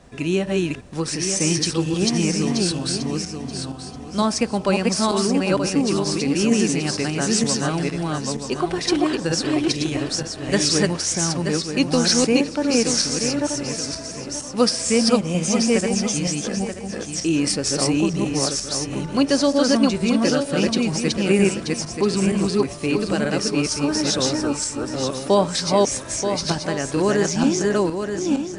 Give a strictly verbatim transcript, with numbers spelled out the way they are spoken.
Alegria, você sente que realizou seus sonhos. Nós que acompanhamos nosso sonho, nos sentimos felizes em apertar sua mão e compartilhar da sua alegria, da sua emoção e torcer para esse sucesso. Você merece esta conquista. Isso é só o começo. Muitas outras não vir pela frente com certeza, pois o mundo foi feito para pessoas corajosas, fortes, batalhadoras e